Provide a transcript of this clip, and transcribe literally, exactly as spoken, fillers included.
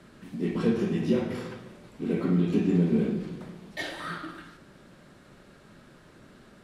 des prêtres et des diacres de la communauté d'Emmanuel.